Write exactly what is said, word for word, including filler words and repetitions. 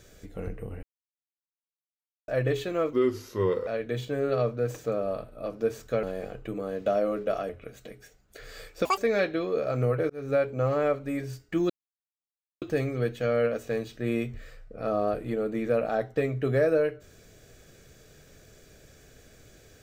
we're gonna do it. Addition of this uh, addition of this uh, of this current to my diode characteristics. So first thing I do uh, notice is that now I have these two things which are essentially uh, you know these are acting together.